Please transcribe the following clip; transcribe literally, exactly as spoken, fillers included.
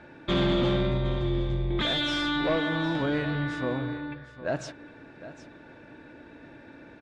That's what we're waiting for. That's, that's